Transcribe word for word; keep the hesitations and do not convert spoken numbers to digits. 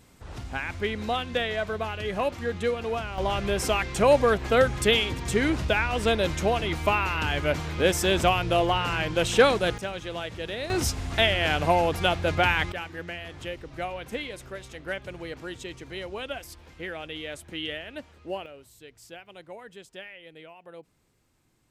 Happy Monday, everybody. Hope you're doing well on this October thirteenth, two thousand twenty-five. This is On the Line, the show that tells you like it is and holds nothing back. I'm your man, Jacob Goins. He is Christian Griffin. We appreciate you being with us here on E S P N one oh six point seven. A gorgeous day in the Auburn